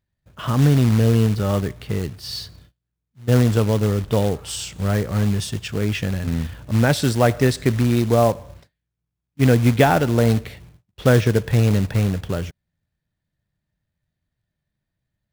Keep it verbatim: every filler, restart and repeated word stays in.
how many millions of other kids, millions of other adults, right, are in this situation? And mm. a message like this could be, well, you know, you got to link pleasure to pain and pain to pleasure.